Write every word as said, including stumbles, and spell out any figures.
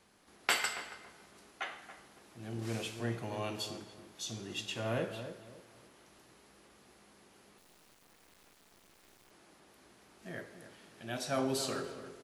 And then we're going to sprinkle on some, some of these chives. There. And that's how we'll serve it.